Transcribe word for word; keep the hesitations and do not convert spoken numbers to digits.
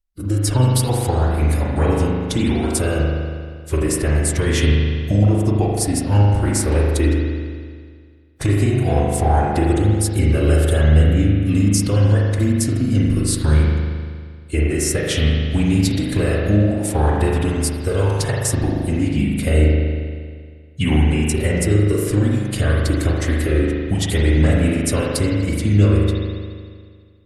The types of firing come relevant to your turn. For this demonstration, all of the boxes are pre-selected. Clicking on Firing Dividends in the left-hand menu leads directly to the input screen. In this section, we need to declare all foreign dividends that are taxable in the U K. You will need to enter the three character country code, which can be manually typed in if you know it.